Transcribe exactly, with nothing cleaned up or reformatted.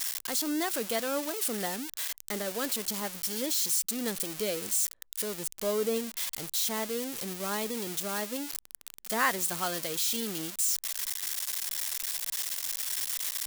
I shall never get her away from them, and I want her to have delicious do-nothing days, filled with boating and chatting and riding and driving. That is the holiday she needs.